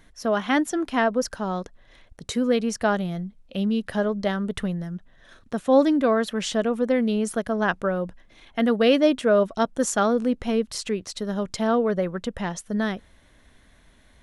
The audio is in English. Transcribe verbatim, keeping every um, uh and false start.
So a hansom cab was called. The two ladies got in, Amy cuddled down between them. The folding doors were shut over their knees like a lap-robe, and away they drove up the solidly paved streets to the hotel where they were to pass the night.